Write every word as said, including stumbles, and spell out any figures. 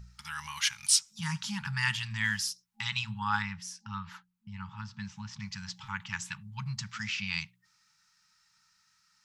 their emotions. Yeah, I can't imagine there's any wives of, you know, husbands listening to this podcast that wouldn't appreciate